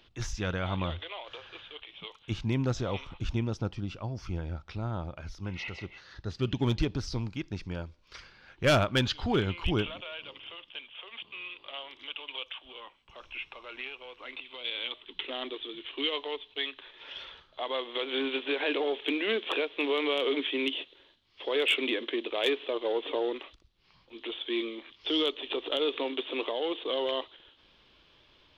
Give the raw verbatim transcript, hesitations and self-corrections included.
ist ja der Hammer. Ja, genau, das ist wirklich so. Ich nehme das ja auch, ich nehme das natürlich auf hier, ja klar, als Mensch, das wird, das wird dokumentiert bis zum geht nicht mehr. Ja, Mensch, cool, cool. Ich lade halt am fünfzehnten fünften äh, mit unserer Tour praktisch parallel raus. Eigentlich war ja erst geplant, dass wir sie früher rausbringen, aber weil wir sie halt auch auf Vinyl pressen, wollen wir irgendwie nicht vorher schon die M P dreis da raushauen. Und deswegen zögert sich das alles noch ein bisschen raus, aber